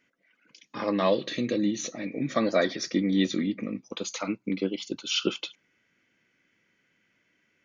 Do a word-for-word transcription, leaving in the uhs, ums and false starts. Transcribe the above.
Arnauld hinterließ ein umfangreiches gegen Jesuiten und Protestanten gerichtetes Schrift.